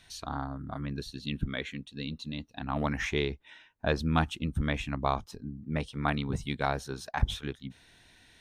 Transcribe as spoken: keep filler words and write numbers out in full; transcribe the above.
Um, I mean, this is information to the internet, and I want to share as much information about making money with you guys as absolutely